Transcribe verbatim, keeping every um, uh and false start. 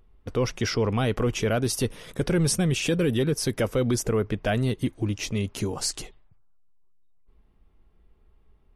картошки, шаурма и прочие радости, которыми с нами щедро делятся кафе быстрого питания и уличные киоски.